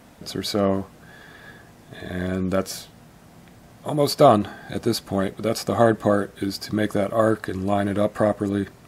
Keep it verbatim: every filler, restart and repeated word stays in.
or so, and that's almost done at this point. But that's the hard part, is to make that arc and line it up properly.